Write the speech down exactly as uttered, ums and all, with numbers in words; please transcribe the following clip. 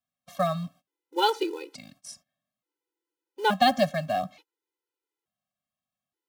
from wealthy white dudes. Not that different, though.